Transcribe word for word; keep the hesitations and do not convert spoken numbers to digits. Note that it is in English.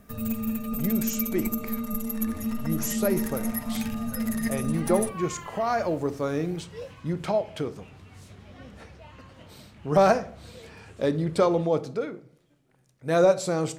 You speak, you say things, and you don't just cry over things, you talk to them. Right? And you tell them what to do. Now that sounds